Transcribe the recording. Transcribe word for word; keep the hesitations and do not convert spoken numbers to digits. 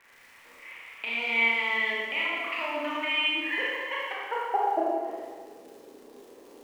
And animal control, no name.